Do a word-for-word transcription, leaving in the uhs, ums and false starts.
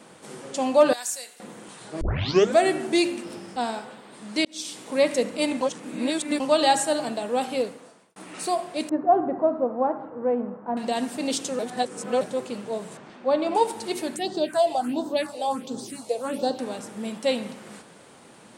Chongolo Ase. Very big uh, ditch created in Chongolo Ase and Arua Hill. So it is all because of what? Rain and the unfinished road that's not talking of. When you moved, if you take your time and move right now to see the road that was maintained,